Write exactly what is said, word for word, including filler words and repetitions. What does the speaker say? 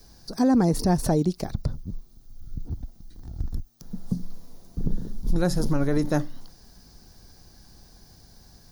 a la maestra Zairi Karp. Gracias, Margarita.